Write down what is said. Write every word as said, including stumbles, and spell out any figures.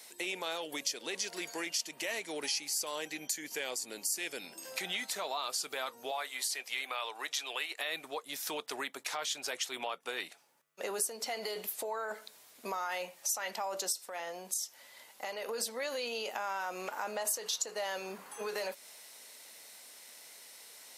email which allegedly breached a gag order she signed in two thousand seven. Can you tell us about why you sent the email originally and what you thought the repercussions actually might be? It was intended for my Scientologist friends, and it was really um, a message to them within a